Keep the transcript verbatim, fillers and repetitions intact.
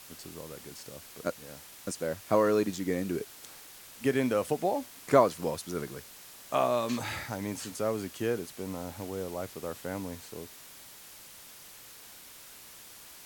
which is all that good stuff. But, uh, yeah. That's fair. How early did you get into it? Get into football? College football, specifically. Um, I mean, since I was a kid, it's been a, a way of life with our family, so